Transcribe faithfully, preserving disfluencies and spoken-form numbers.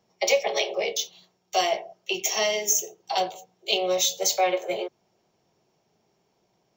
a different language, but because of English, the spread of the